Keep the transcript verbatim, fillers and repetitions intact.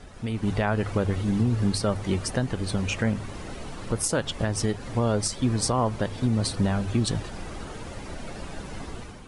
Maybe doubted whether he knew himself the extent of his own strength, but such as it was he resolved that he must now use it.